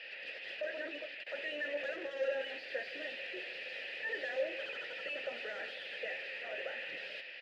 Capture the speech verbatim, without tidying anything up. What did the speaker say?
Pag tingnan mo pala, mawawala na yung stress mo eh. Ano daw? Save kang brush. Yeah. O, diba?